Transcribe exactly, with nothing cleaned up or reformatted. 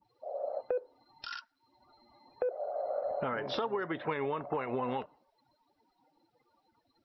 All right, somewhere between one point one one